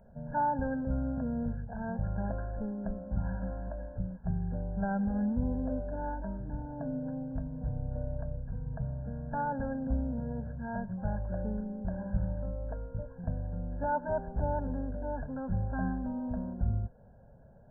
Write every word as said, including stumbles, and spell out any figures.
Lalu lihat saksihan, lamun nilikan ini. Lalu lihat saksihan, jawab terlihat lo